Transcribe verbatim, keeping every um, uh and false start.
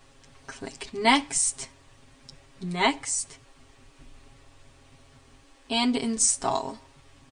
Click Next, Next, and Install.